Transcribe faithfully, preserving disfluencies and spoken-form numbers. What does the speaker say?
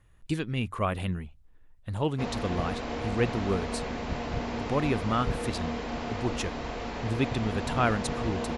"Give it me," cried Henry, and holding it to the light, he read the words: "The body of Mark Fitton, the butcher, the victim of a tyrant's cruelty,